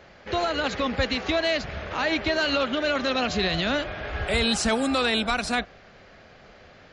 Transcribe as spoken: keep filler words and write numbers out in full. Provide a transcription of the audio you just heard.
Todas las competiciones, ahí quedan los números del brasileño, ¿eh? El segundo del Barça.